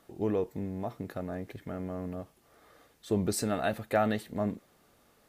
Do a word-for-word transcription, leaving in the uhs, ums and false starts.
Urlaub machen kann eigentlich, meiner Meinung nach. So ein bisschen dann einfach gar nicht, man